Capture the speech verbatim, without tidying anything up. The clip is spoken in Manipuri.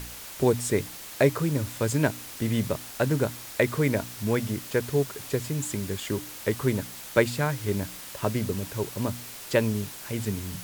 ꯄꯣꯠꯁꯦ ꯑꯩꯈꯣꯏꯅ ꯐꯖꯅ ꯄꯤꯕꯤꯕ ꯑꯗꯨꯒ ꯑꯩꯈꯣꯏꯅ ꯃꯣꯏꯒꯤ ꯆꯠꯊꯣꯛ ꯆꯠꯁꯤꯟꯁꯤꯡꯗꯁꯨ ꯑꯩꯈꯣꯏꯅ ꯄꯩꯁꯥ ꯍꯦꯟꯅ ꯊꯥꯕꯤꯕ ꯃꯊꯧ ꯑꯃ ꯆꯪꯉꯤ ꯍꯥꯏꯖꯅꯤꯡꯉꯤ꯫